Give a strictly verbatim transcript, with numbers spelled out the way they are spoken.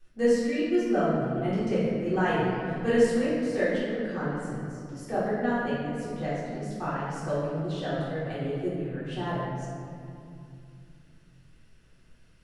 The street was lonely and dimly lighted, but a swift search of reconnaissance discovered nothing that suggested a spy skulking in the shelter of any of the nearer shadows.